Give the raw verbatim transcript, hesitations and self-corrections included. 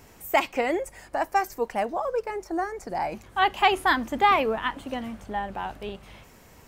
second. But first of all, Claire, what are we going to learn today? Okay, Sam, today we're actually going to learn about the